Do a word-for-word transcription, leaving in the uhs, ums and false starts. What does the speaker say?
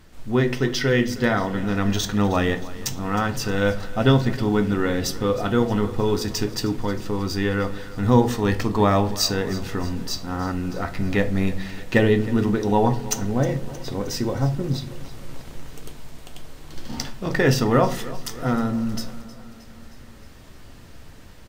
Wakeley trades down and then I'm just going to lay it. Alright, uh, I don't think it'll win the race, but I don't want to oppose it at two point four zero, and hopefully it'll go out uh, in front and I can get me get it a little bit lower and lay it. So let's see what happens. Okay, so we're off, and